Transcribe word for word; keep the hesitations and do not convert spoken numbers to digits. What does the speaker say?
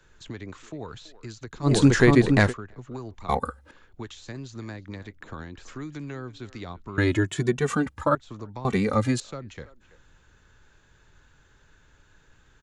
Transmitting force is the concentrated, the concentrated effort of willpower, which sends the magnetic current through the nerves of the operator to the different parts of the body of his subject.